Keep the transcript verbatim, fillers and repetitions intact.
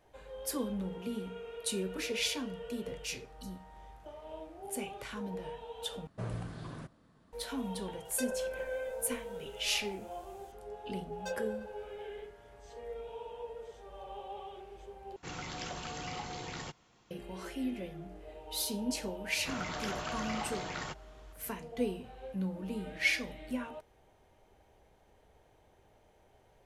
做奴隶绝不是上帝的旨意，在他们的从创作了自己的赞美诗、灵歌。美国黑人寻求上帝的帮助，反对奴隶受压迫。